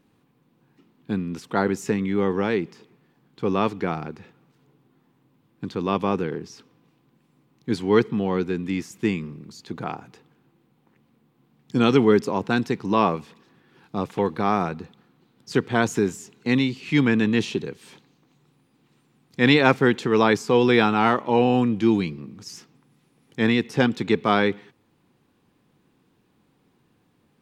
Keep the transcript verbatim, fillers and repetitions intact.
And the scribe is saying, you are right to love God and to love others is worth more than these things to God. In other words, authentic love uh, for God surpasses any human initiative, any effort to rely solely on our own doings, any attempt to get by